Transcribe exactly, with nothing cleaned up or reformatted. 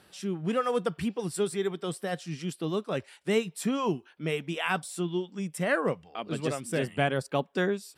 We don't know what the people associated with those statues used to look like. They too may be absolutely terrible. Uh, but is what just, I'm saying. Just better sculptors.